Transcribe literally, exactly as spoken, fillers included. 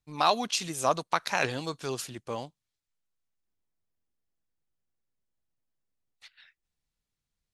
mal utilizado pra caramba pelo Filipão.